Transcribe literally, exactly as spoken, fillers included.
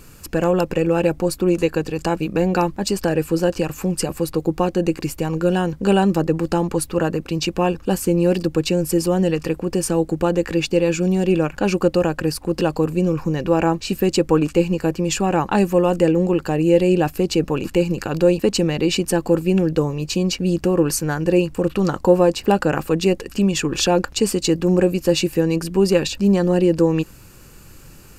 Sperau la preluarea postului de către Tavi Benga. Acesta a refuzat, iar funcția a fost ocupată de Cristian Gălan. Gălan va debuta în postura de principal la seniori după ce în sezoanele trecute s-a ocupat de creșterea juniorilor. Ca jucător a crescut la Corvinul Hunedoara și F C Politehnica Timișoara. A evoluat de-a lungul carierei la F C Politehnica doi, F C Mereșița, Corvinul două mii cinci, Viitorul Sân Andrei, Fortuna Covaci, Flacăra Făget, Timișul Șag, C S C Dumbrăvița și Phoenix Buziaș. Din ianuarie două mii